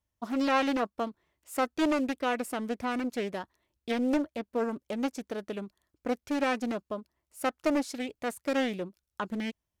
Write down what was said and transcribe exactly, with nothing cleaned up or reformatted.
മോഹൻലാലിനൊപ്പം സത്യൻ അന്തിക്കാട് സംവിധാനം ചെയ്ത എന്നും എപ്പോഴും എന്ന ചിത്രത്തിലും പൃഥ്വിരാജിനൊപ്പം സപ്തമശ്രീ തസ്കരയിലും അഭിനയിച്ചു.